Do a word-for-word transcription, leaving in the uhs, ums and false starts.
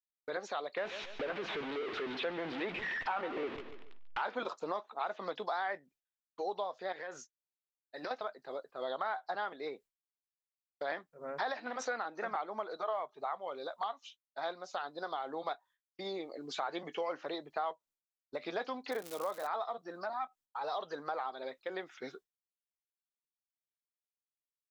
بنافس على كاس، بنافس في ال في الشامبيونز ليج، اعمل ايه؟ عارف الاختناق، عارف لما تبقى قاعد في اوضه فيها غاز، اللي هو طب طب يا جماعه انا اعمل ايه؟ فاهم؟ هل احنا مثلا عندنا معلومه الاداره بتدعمه ولا لا؟ ما اعرفش. هل مثلا عندنا معلومه في المساعدين بتوعه الفريق بتاعه؟ لكن لا تنكر ان الراجل على ارض الملعب، على ارض الملعب انا بتكلم في